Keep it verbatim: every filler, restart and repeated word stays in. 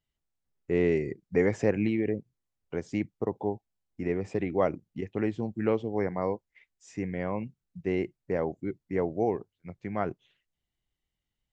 eh, debe ser libre, recíproco y debe ser igual. Y esto lo hizo un filósofo llamado Simeón de Beauvoir, Beauvoir, si no estoy mal.